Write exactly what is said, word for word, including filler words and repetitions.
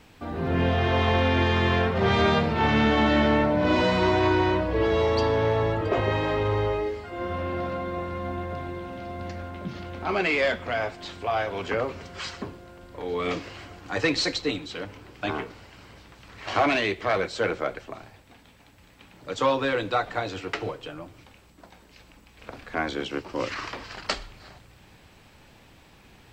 How many aircraft flyable, Joe? Oh, uh, I think sixteen, sir. Thank ah. you. How many pilots certified to fly? It's all there in Doc Kaiser's report, General. Doc Kaiser's report.